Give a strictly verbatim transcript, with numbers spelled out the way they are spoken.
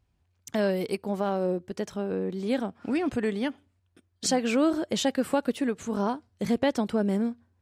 euh, et qu'on va euh, peut-être euh, lire. Oui, on peut le lire. Chaque jour et chaque fois que tu le pourras, répète en toi-même